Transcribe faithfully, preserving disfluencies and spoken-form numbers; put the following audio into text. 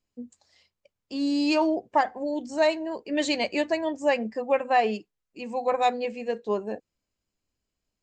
E eu, pá, o desenho, imagina, eu tenho um desenho que guardei e vou guardar a minha vida toda,